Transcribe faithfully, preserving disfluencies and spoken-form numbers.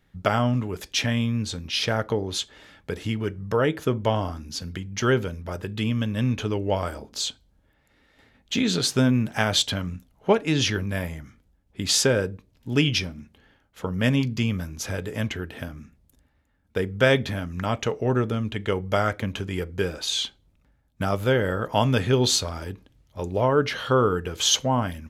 bound with chains and shackles, but he would break the bonds and be driven by the demon into the wilds. Jesus then asked him, "What is your name?" He said, "Legion," for many demons had entered him. They begged him not to order them to go back into the abyss. Now there, on the hillside, a large herd of swine